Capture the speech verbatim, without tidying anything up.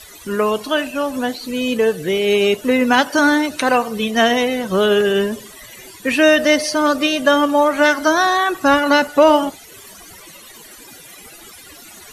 L'autre jour, je me suis levé plus matin qu'à l'ordinaire. Je descendis dans mon jardin par la porte